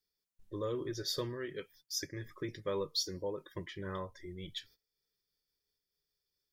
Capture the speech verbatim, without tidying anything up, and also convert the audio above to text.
Below is a summary of significantly developed symbolic functionality in each of them.